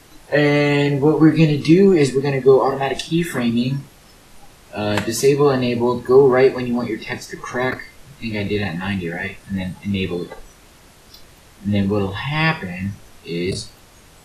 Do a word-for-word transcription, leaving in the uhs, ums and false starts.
And what we're going to do is we're going to go automatic keyframing, uh, disable enabled, go right when you want your text to crack. I think I did at ninety, right? And then enable it. And then what will happen is